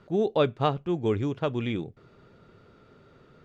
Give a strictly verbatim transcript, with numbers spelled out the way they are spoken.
কু অভ্যাসটো গঢ়ি উঠা বুলিও